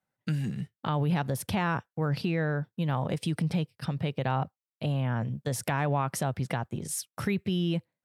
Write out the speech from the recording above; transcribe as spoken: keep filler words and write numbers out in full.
Mm-hmm. Uh, we have this cat. We're here. You know, if you can take, come pick it up. And this guy walks up. He's got these creepy